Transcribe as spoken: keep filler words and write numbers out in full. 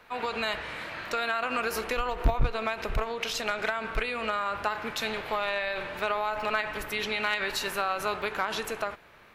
Ugodne, to je naravno rezultiralo pobedom, eto prvo učešće na Grand Prix-u, na takmičenju koje je verovatno najprestižnije, najveće za, za odbojkašice. Tako.